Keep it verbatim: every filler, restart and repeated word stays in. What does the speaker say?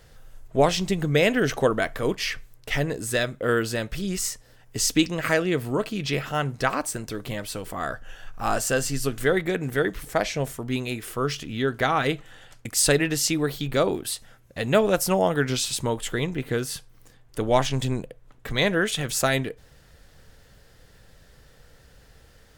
Washington Commanders quarterback coach Ken Zam- or Zampese is speaking highly of rookie Jahan Dotson through camp so far. Uh, says he's looked very good and very professional for being a first-year guy. Excited to see where he goes. And no, that's no longer just a smokescreen, because the Washington Commanders have signed